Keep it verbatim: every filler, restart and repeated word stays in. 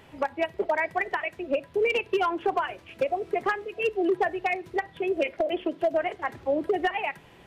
বাজেয়াপ্ত করার পরে তার একটি হেডফোনের একটি অংশ পায় এবং সেখান থেকেই পুলিশ আধিকারিকরা সেই হেডফোনের সূত্র ধরে তার পৌঁছে যায়